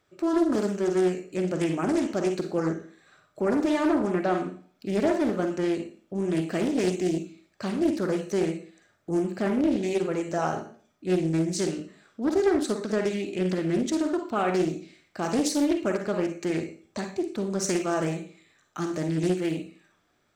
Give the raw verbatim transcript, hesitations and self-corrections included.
எப்போதும் இருந்தது என்பதை மனதில் பதித்துக்கொள். குழந்தையான உன்னிடம் இரவில் வந்து உன்னை கையேந்தி கண்ணை துடைத்து உன் கண்ணில் நீர் வடிந்தால் என் நெஞ்சில் உதிரம் சொட்டுதடி என்று நெஞ்சுருக பாடி கதை சொல்லி படுக்க வைத்து தட்டி தூங்க செய்வாரே, அந்த நினைவை